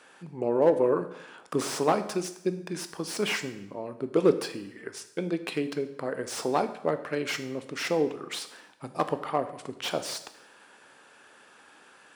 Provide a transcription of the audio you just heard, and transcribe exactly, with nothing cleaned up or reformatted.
Moreover, the slightest indisposition or debility is indicated by a slight vibration of the shoulders and upper part of the chest.